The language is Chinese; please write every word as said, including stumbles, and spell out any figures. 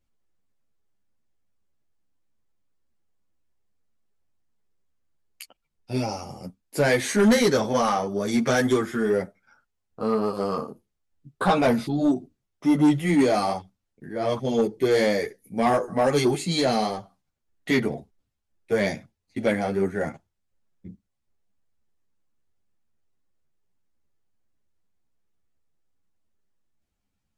哎呀，在室内的话，我一般就是呃看看书、追追剧啊，然后对玩儿玩儿个游戏啊，这种对，基本上就是。